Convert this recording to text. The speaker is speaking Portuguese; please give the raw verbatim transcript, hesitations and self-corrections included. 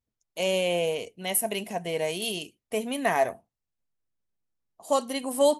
é, nessa brincadeira aí, terminaram. Rodrigo